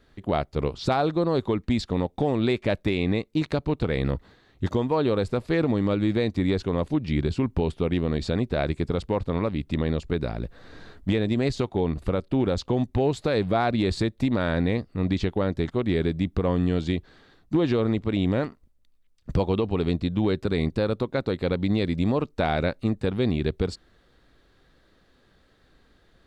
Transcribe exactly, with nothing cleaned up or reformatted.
quattro salgono e colpiscono con le catene il capotreno. Il convoglio resta fermo, i malviventi riescono a fuggire, sul posto arrivano i sanitari che trasportano la vittima in ospedale. Viene dimesso con frattura scomposta e varie settimane, non dice quante il Corriere, di prognosi. Due giorni prima, poco dopo le ventidue e trenta, era toccato ai carabinieri di Mortara intervenire per